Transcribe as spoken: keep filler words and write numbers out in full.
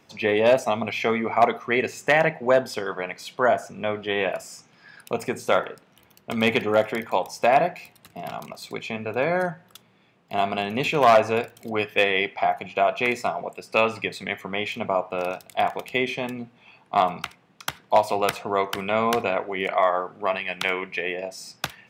J S, and I'm going to show you how to create a static web server in Express and Node dot J S. Let's get started. I'm going to make a directory called static, and I'm going to switch into there, and I'm going to initialize it with a package dot J S O N. What this does is give some information about the application. Um, also lets Heroku know that we are running a Node dot J S